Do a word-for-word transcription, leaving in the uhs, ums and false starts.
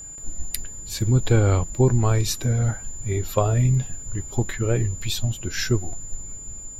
Ses moteurs Burmeister et Vine lui procuraient une puissance de chevaux.